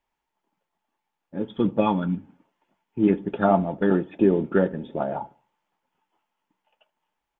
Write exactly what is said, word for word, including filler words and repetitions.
As for Bowen, he has become a very skilled dragon slayer.